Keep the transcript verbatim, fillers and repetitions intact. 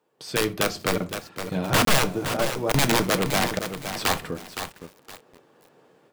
Save that's better. That's better. Yeah, I, I, I need a better backup software. software.